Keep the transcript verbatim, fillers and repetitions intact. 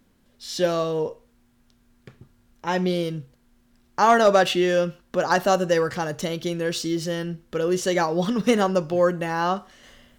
So, I mean, I don't know about you, but I thought that they were kind of tanking their season. But at least they got one win on the board now.